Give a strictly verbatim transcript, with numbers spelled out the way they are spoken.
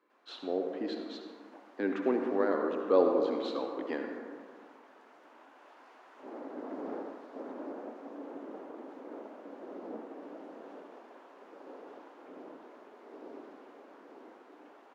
Small pieces. And in twenty-four hours, Bell was himself again.